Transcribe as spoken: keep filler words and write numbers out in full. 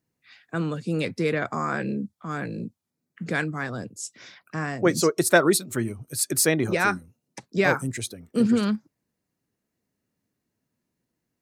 and looking at data on on gun violence. And wait, so it's that recent for you? It's it's Sandy Hook yeah. for you? Yeah. Oh, interesting. Interesting. Mm-hmm.